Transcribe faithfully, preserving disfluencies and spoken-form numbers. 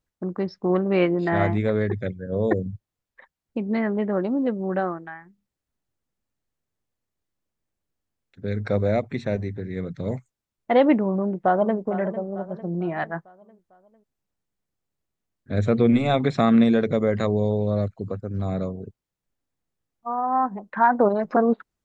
उनको स्कूल भेजना है। शादी का वेट कर रहे हो? इतने जल्दी थोड़ी मुझे बूढ़ा होना है। तो फिर कब है आपकी शादी, फिर ये बताओ। अरे अभी ढूंढूंगी पागल, अभी कोई लड़का मुझे पसंद नहीं आ रहा। ऐसा तो नहीं है आपके सामने ही लड़का बैठा हुआ हो और आपको पसंद ना आ रहा हो? हाँ है- था तो है पर